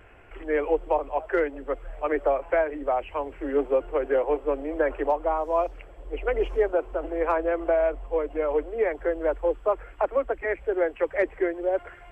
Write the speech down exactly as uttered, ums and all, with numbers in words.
Ott van a könyv, amit a felhívás hangsúlyozott, hogy hozzon mindenki magával, és meg is kérdeztem néhány embert, hogy, hogy milyen könyvet hoztak. Hát voltak egyszerűen csak egy könyvet,